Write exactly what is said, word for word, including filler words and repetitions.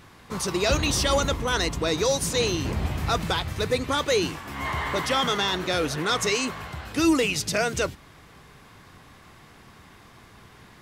To the only show on the planet where you'll see a backflipping puppy. Pajama Man goes nutty. Ghoulies turn to